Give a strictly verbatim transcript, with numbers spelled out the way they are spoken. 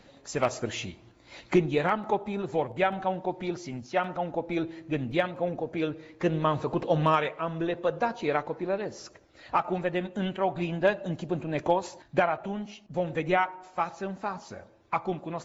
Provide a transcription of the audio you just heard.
se va sfârși. Când eram copil, vorbeam ca un copil, simțeam ca un copil, gândeam ca un copil. Când m-am făcut om mare, am lepădat ce era copilăresc. Acum vedem într-o oglindă, în chip întunecos, dar atunci vom vedea față în față. Acum cunosc